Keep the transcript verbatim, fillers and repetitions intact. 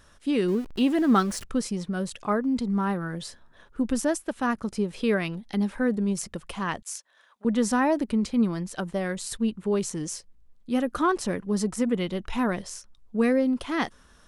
Few, even amongst Pussy's most ardent admirers, who possess the faculty of hearing and have heard the music of cats, would desire the continuance of their sweet voices. Yet a concert was exhibited at Paris, wherein cats